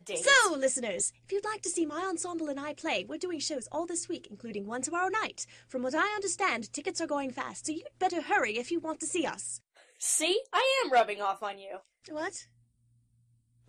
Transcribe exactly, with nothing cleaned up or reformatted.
date. So, listeners, if you'd like to see my ensemble and I play, we're doing shows all this week, including one tomorrow night. From what I understand, tickets are going fast, so you'd better hurry if you want to see us. See? I am rubbing off on you. What?